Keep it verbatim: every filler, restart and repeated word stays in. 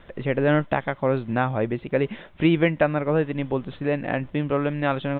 সেটা যেন টাকা খরচ না হয়। বেসিক্যালি ফ্রি ইভেন্ট টানার কথাই তিনি বলতেছিলেন অ্যান্ড টিম প্রবলেম নিয়ে আলোচনা